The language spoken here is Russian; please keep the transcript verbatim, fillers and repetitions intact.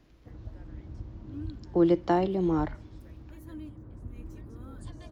улетай лимар